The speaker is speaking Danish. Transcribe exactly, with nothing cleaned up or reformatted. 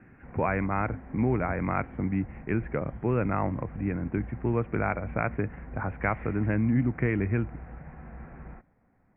på Aymar, mål af Aymar, som vi elsker både af navn og fordi han er en dygtig fodboldspiller, der er sat til, der har skabt sig den her nye lokale helt.